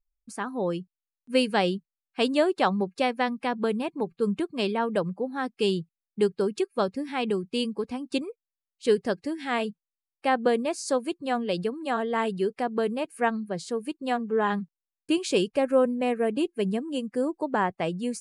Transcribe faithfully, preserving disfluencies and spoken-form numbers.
xã hội. Vì vậy, hãy nhớ chọn một chai vang Cabernet một tuần trước Ngày Lao động của Hoa Kỳ, được tổ chức vào thứ hai đầu tiên của tháng chín. Sự thật thứ hai, Cabernet Sauvignon lại giống nho lai giữa Cabernet Franc và Sauvignon Blanc. Tiến sĩ Carol Meredith và nhóm nghiên cứu của bà tại U